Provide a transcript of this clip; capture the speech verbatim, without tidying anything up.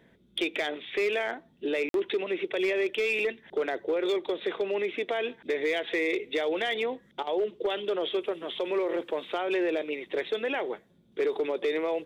que cancela la ilustre Municipalidad de Keilen con acuerdo del Consejo Municipal desde hace ya un año, aun cuando nosotros no somos los responsables de la administración del agua. Pero como tenemos un